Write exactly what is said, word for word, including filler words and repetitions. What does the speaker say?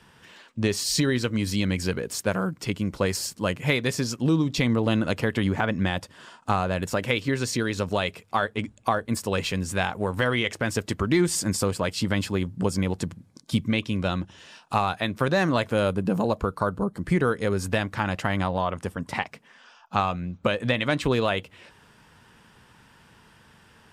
this series of museum exhibits that are taking place. Like, hey, this is Lulu Chamberlain, a character you haven't met. Uh, that it's like, hey, here's a series of like art art installations that were very expensive to produce, and so it's like she eventually wasn't able to keep making them. Uh, and for them, like the the developer Cardboard Computer, it was them kind of trying out a lot of different tech. Um, but then eventually, like.